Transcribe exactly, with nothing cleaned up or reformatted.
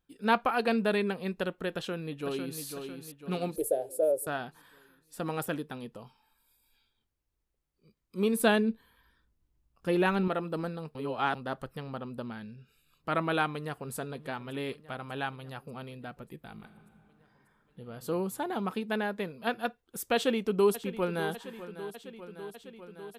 napakaganda rin ng interpretasyon ni Joyce, ni Joyce nung umpisa sa, sa, sa mga salitang ito. Minsan, kailangan maramdaman ng tuyo ang dapat niyang maramdaman para malaman niya kung saan nagkamali, para malaman niya kung ano yung dapat itama. Diba? So, sana makita natin. At, at especially to those people na